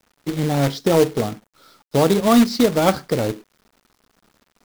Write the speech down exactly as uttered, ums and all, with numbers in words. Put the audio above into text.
en 'n herstelplan. Waar die A N C wegkruip,